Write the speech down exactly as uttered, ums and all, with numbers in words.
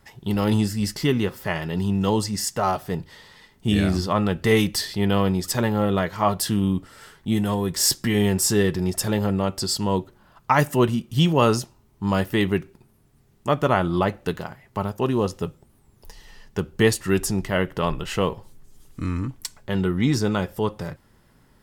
you know, and he's he's clearly a fan and he knows his stuff and he's yeah. on a date, you know, and he's telling her like how to, you know, experience it, and he's telling her not to smoke. I thought he, he was my favorite. Not that I liked the guy, but I thought he was the the best written character on the show. Mm-hmm. And the reason I thought that